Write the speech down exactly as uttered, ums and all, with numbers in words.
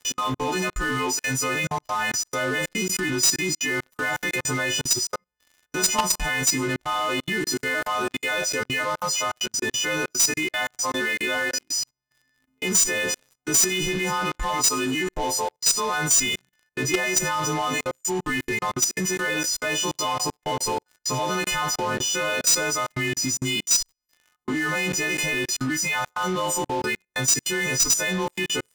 I'm building materials and building our lives by linking through the city's geographic information system. This comprehensive would empower you to verify the S M E L infrastructure to ensure that the city acts on irregularities. Instead, the city hid behind the promise of a new portal, still unseen. The D A is now demanding a full briefing on this integrated spatial data portal to hold an account for and ensure it serves our community's needs. We remain dedicated to rooting out unlawful bullying and securing a sustainable future